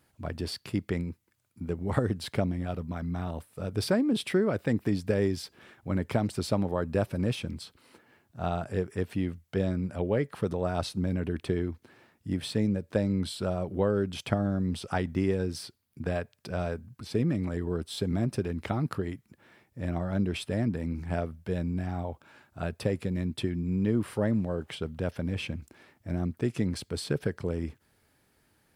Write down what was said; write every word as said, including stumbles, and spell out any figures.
by just keeping the words coming out of my mouth. Uh, the same is true, I think, these days when it comes to some of our definitions. Uh, if, if you've been awake for the last minute or two, you've seen that things, uh, words, terms, ideas that uh, seemingly were cemented in concrete in our understanding have been now uh, taken into new frameworks of definition. And I'm thinking specifically